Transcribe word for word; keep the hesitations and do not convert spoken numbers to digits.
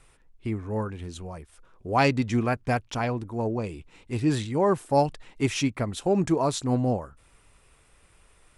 He roared at his wife. "Why did you let that child go away? It is your fault if she comes home to us no more."